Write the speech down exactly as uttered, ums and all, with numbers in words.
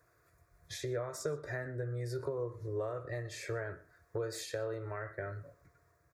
She also penned the musical "Love and Shrimp" with Shelley Markham.